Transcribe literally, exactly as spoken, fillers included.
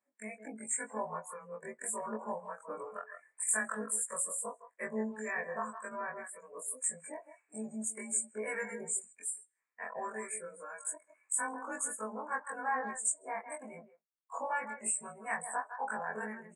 Büyük bir güçlük olmak zorunda, büyük bir zorluk olmak zorunda. Çünkü sen kılıç ustasısın ve bunun bir yerde de hakkını vermek zorundasın. Çünkü ilginç, değişik bir evrede geçtik biz. Yani orada yaşıyoruz artık. Sen bu kılıç ustalığının hakkını vermek için, yani ne bileyim, kolay bir düşmanı yersen o kadar da önemli